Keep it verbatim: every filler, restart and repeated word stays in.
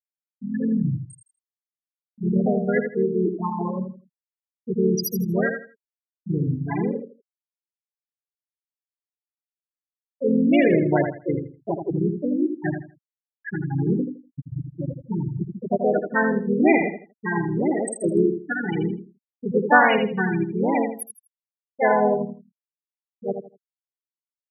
Get over to the all to do some work, right? The very work is definition of time. Couple of times less, time less, so use time to define time less. So let's